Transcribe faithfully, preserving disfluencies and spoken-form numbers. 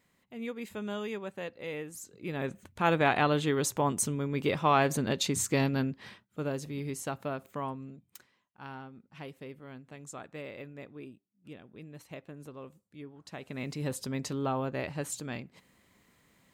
And you'll be familiar with it as, you know, part of our allergy response, and when we get hives and itchy skin, and for those of you who suffer from um, hay fever and things like that, and that we, you know, when this happens, a lot of you will take an antihistamine to lower that histamine.